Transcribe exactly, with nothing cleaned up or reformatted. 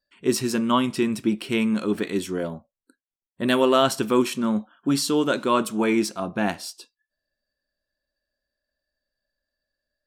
is his anointing to be king over Israel. In our last devotional, we saw that God's ways are best.